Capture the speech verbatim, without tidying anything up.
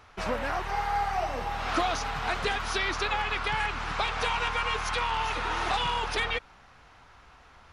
Ronaldo! Cross, and Dempsey's denied again, and Donovan has scored! Oh, can you...